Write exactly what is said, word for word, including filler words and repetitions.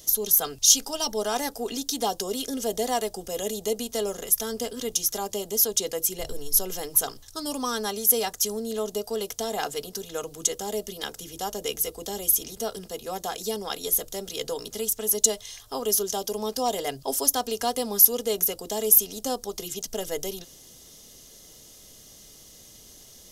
sursă și colaborarea cu lichidatorii în vederea recuperării debitelor restante înregistrate de societățile în insolvență. În urma analizei acțiunilor de colectare a veniturilor bugetare prin activitatea de executare silită în perioada ianuarie-septembrie două mii treisprezece, au rezultat următoarele. Au fost aplicate măsuri de executare silită potrivit prevederilor